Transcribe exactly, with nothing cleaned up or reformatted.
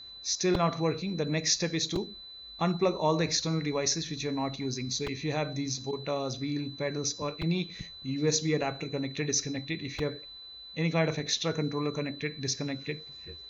still not working, the next step is to unplug all the external devices which you're not using. So if you have these Votas, wheel, pedals, or any U S B adapter connected, disconnected. If you have any kind of extra controller connected, disconnected.